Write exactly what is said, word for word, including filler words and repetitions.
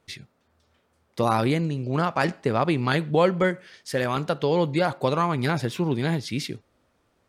Todavía en ninguna parte, papi. Mike Wahlberg se levanta todos los días a las cuatro de la mañana a hacer su rutina de ejercicio.